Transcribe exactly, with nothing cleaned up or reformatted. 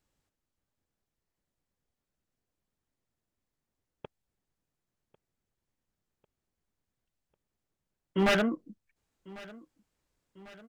Umarım umarım umarım